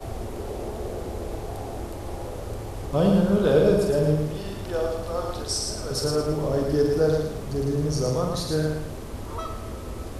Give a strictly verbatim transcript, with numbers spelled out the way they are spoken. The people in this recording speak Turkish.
Aynen öyle, evet. Yani bir, bir adım daha ötesine mesela bu aidiyetler dediğimiz zaman işte